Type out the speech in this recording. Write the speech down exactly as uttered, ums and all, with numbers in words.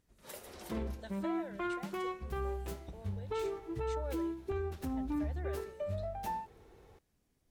The fair attracted people, for which, surely, and further afield.